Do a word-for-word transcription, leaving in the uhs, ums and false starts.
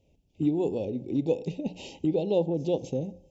you work [what] you got you got a lot of more jobs ah